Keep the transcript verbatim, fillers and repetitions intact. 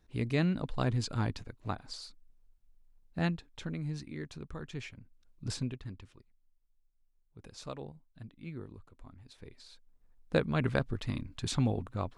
He again applied his eye to the glass, and, turning his ear to the partition, listened attentively, with a subtle and eager look upon his face that might have appertained to some old goblin.